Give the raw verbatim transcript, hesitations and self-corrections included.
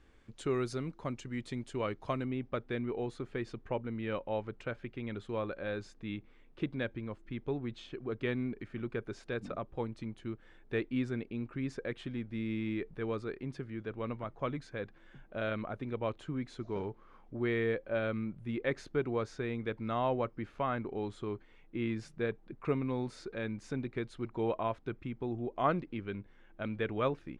tourism contributing to our economy, but then we also face a problem here of a trafficking and as well as the kidnapping of people, which again, if you look at the stats, are pointing to there is an increase. Actually, the there was an interview that one of my colleagues had, um, I think about two weeks ago, where um, the expert was saying that now what we find also is that criminals and syndicates would go after people who aren't even um, that wealthy.